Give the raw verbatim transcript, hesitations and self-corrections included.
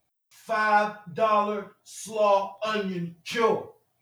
five dollar slaw onion cure.